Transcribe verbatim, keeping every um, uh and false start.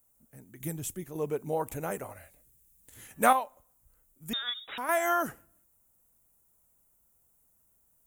and begin to speak a little bit more tonight on it. Now, the entire